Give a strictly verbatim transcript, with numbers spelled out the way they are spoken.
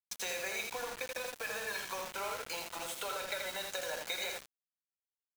Este vehículo que tras perder el control incrustó la camioneta en la que viajaba.